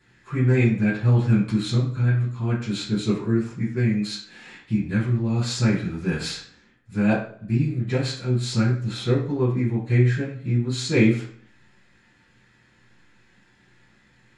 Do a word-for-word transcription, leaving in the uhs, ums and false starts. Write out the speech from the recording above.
remained that held him to some kind of consciousness of earthly things, he never lost sight of this, that, being just outside the circle of evocation, he was safe.